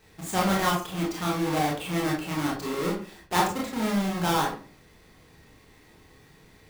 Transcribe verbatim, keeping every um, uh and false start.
Someone else can't tell me what I can or cannot do. That's between me and God.